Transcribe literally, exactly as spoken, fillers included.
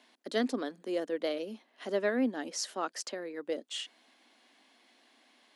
A gentleman, the other day, had a very nice fox-terrier bitch.